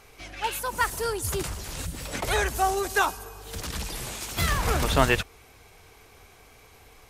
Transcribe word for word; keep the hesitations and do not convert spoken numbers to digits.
Elles sont partout ici. Attention à des trucs.